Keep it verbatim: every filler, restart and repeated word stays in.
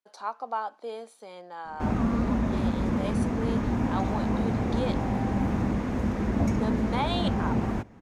talk about this and uh, and, and basically I want you to get the main